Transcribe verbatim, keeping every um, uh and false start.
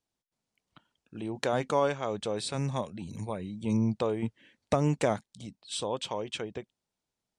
了解該校在新學年為應對登革熱所採取的